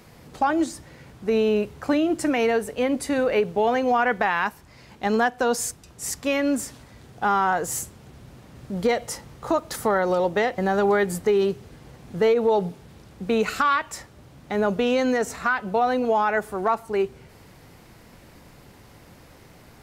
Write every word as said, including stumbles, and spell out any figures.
Plunge the cleaned tomatoes into a boiling water bath and let those skins uh, get cooked for a little bit. In other words, the, they will be hot, and they'll be in this hot boiling water for roughly